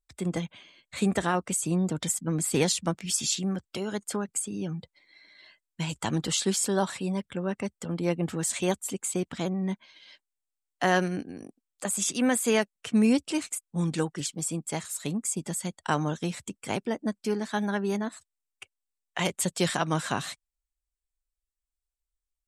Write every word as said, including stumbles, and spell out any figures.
in den Kinderaugen sind, oder wenn wir das erste Mal bei uns ist immer die Türen zu gewesen, und man hat einmal durch das Schlüsselloch hineingeschaut und irgendwo ein Kerzchen gesehen brennen. Ähm, das ist immer sehr gemütlich. Und logisch, wir sind sechs Kinder gewesen. Das hat auch mal richtig gerebelt, natürlich an einer Weihnacht. Hat es natürlich auch mal Krach.